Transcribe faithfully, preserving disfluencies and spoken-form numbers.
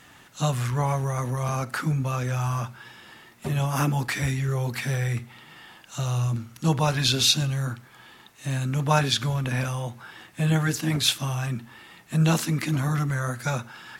of rah, rah, rah, kumbaya, you know, I'm okay, you're okay, um, nobody's a sinner, and nobody's going to hell, and everything's fine, and nothing can hurt America